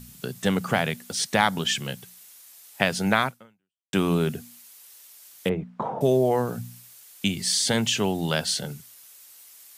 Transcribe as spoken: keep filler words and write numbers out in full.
the Democratic establishment has not understood a core, essential lesson